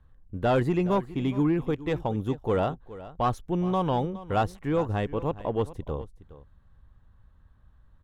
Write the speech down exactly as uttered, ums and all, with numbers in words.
দাৰ্জিলিঙক শিলিগুৰিৰ সৈতে সংযোগ কৰা পঁচপন্ন নং ৰাষ্ট্ৰীয় ঘাইপথত অৱস্থিত।